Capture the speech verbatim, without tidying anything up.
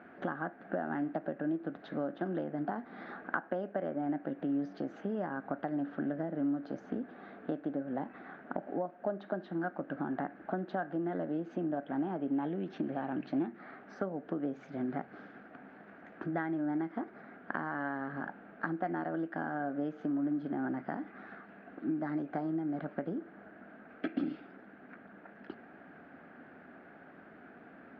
Cloth వెంట పెట్టుని తుడుచుకోవచ్చు, లేదంటే ఆ పేపర్ ఏదైనా పెట్టి యూజ్ చేసి ఆ కొట్టల్ని ఫుల్గా రిమూవ్ చేసి ఎత్తిడువుల కొంచెం కొంచెంగా కొట్టుకుంటా. కొంచెం ఆ గిన్నెలో వేసిండు అట్లనే అది నలువిచ్చింది కారంచిన, సో ఉప్పు వేసిరండ. దాని వెనక అంత నరవలిక వేసి ముడించిన వెనక దాని తగిన మిరపడి